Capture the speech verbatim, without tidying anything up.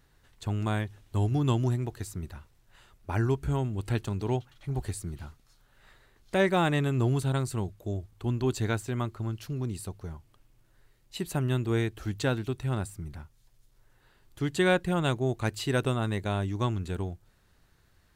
정말 너무너무 행복했습니다. 말로 표현 못할 정도로 행복했습니다. 딸과 아내는 너무 사랑스러웠고 돈도 제가 쓸 만큼은 충분히 있었고요. 십삼 년도에 둘째 아들도 태어났습니다. 둘째가 태어나고 같이 일하던 아내가 육아 문제로